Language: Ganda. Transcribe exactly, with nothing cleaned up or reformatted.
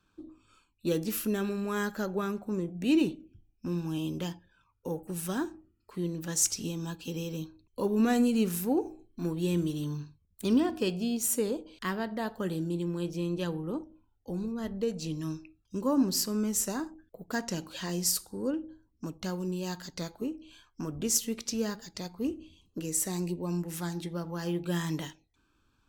Yagifuna mu mwaka gwa nkumi bbiri mu mwenda okuva ku Yunivasite y'e Makerere. Obumanyirivu mu by'emirimu. Emyaka egiyise abadde akola emirimu egy'enjawulo omubadde gino ng'omusomesa ku Katakwi High School mu ttawuni ya Katakwi mu disitulikiti ya Katakwi ng'esangibwa mu buvanjuba bwa Uganda.